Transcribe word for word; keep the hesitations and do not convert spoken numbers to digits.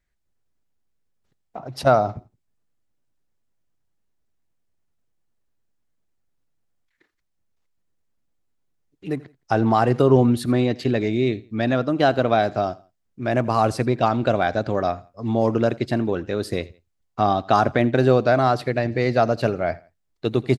अच्छा। देख, अलमारी तो रूम्स में ही अच्छी लगेगी। मैंने बताऊँ क्या करवाया था। मैंने बाहर से भी काम करवाया था थोड़ा। मॉड्यूलर किचन बोलते हैं उसे। हाँ, कारपेंटर जो होता है ना, आज के टाइम पे ये ज़्यादा चल रहा है। तो तू